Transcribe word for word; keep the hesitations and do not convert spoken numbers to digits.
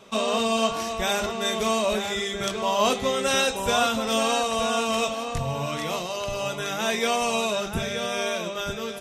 کرنگاهی به ما کند زهرا، پایان حیات